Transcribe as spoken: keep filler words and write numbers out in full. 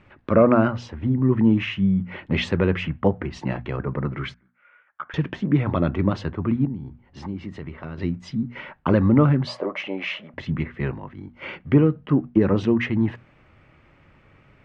Pro nás výmluvnější než sebelepší popis nějakého dobrodružství. A před příběhem pana Dimase to byl jiný, z něj sice vycházející, ale mnohem stručnější příběh filmový. Bylo tu i rozloučení v